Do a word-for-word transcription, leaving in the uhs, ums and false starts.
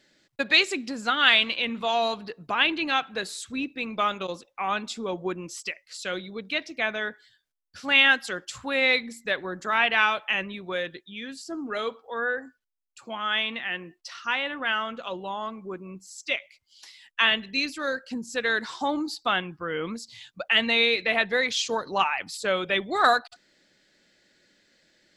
The basic design involved binding up the sweeping bundles onto a wooden stick. So you would get together plants or twigs that were dried out, and you would use some rope or twine and tie it around a long wooden stick. And these were considered homespun brooms, and they, they had very short lives. So they worked,